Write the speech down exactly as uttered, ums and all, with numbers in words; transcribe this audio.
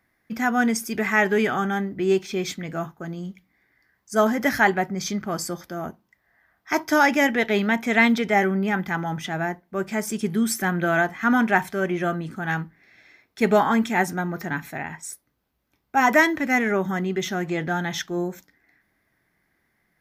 می توانستی به هر دوی آنان به یک چشم نگاه کنی؟ زاهد خلوت نشین پاسخ داد: حتی اگر به قیمت رنج درونیم تمام شود، با کسی که دوستم دارد همان رفتاری را می کنم که با آن که از من متنفر است. بعداً پدر روحانی به شاگردانش گفت: